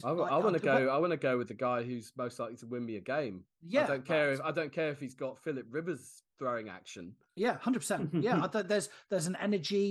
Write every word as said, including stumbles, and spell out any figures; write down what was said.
I, I want to go. I want to go with the guy who's most likely to win me a game. Yeah, I don't care if I don't care if he's got Philip Rivers throwing action. Yeah, hundred percent. Yeah, there's there's an energy.